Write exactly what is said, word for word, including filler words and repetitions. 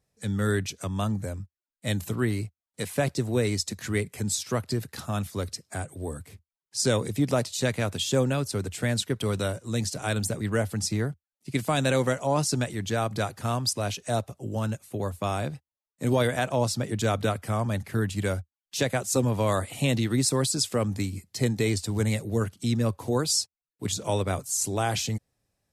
emerge among them. And three, effective ways to create constructive conflict at work. So if you'd like to check out the show notes or the transcript or the links to items that we reference here, you can find that over at awesomeatyourjob.com slash ep one forty-five. And while you're at awesome at your job dot com, I encourage you to check out some of our handy resources from the ten days to Winning at Work email course, which is all about slashing